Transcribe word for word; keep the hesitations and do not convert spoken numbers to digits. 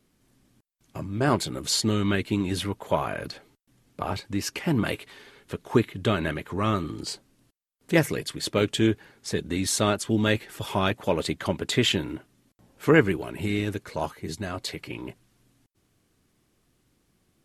A mountain of snowmaking is required, but this can make for quick dynamic runs. The athletes we spoke to said these sites will make for high-quality competition. For everyone here, the clock is now ticking.